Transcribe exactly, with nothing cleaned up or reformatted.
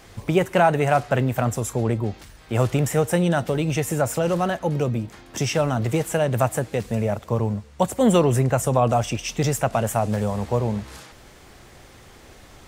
Pětkrát vyhrát první francouzskou ligu. Jeho tým si ho cení natolik, že si za sledované období přišel na dvě celé dvacet pět miliard korun. Od sponzorů zinkasoval dalších čtyři sta padesát milionů korun.